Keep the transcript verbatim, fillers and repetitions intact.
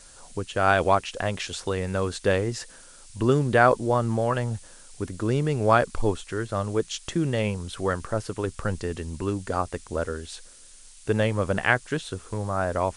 which I watched anxiously in those days, bloomed out one morning with gleaming white posters on which two names were impressively printed in blue Gothic letters, the name of an actress of whom I had often